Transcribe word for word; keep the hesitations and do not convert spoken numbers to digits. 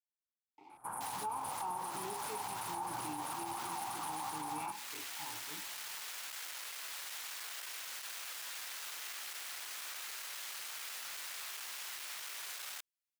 While our nuclear technology uses the reactor type,